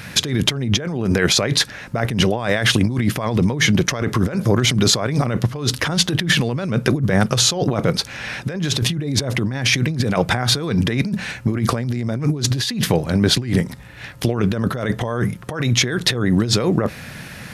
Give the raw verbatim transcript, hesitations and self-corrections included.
State Attorney General in their sights. Back in July, Ashley Moody filed a motion to try to prevent voters from deciding on a proposed constitutional amendment that would ban assault weapons. Then, just a few days after mass shootings in El Paso and Dayton, Moody claimed the amendment was deceitful and misleading. Florida Democratic Party, Party Chair Terry Rizzo